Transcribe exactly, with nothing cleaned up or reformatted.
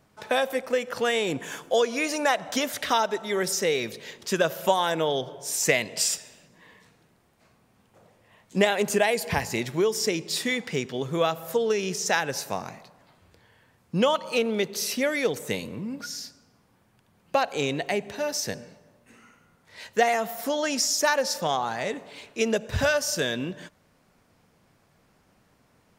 perfectly clean, or using that gift card that you received to the final cent. Now, in today's passage, we'll see two people who are fully satisfied, not in material things, but in a person. They are fully satisfied in the person